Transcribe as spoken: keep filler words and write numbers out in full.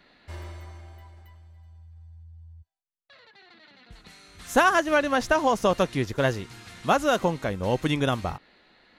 さあ始まりました放送特急ジコラジ。まずは今回のオープニングナンバー、